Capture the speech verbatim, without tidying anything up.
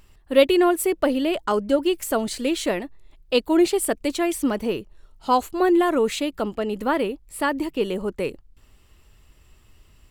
रेटिनॉलचे पहिले औद्योगिक संश्लेषण एकोणीसशे सत्तेचाळीस मध्ये हॉफमन ला रोशे कंपनीद्वारे साध्य केले होते.